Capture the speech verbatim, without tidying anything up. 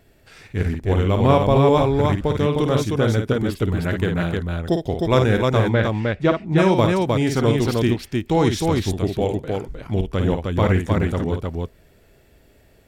Eri puolilla maapalloa ripoteltuna siten, että pystymme näkemään koko planeettamme, ja ne ovat niin sanotusti toista sukupolvea, mutta jo parikymmentä vuotta.